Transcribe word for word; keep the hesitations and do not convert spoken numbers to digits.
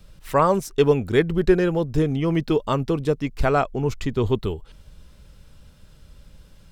France এবং great ব্রিটেনের মধ্যে নিয়মিত আন্তর্জাতিক খেলা অনুষ্ঠিত হত।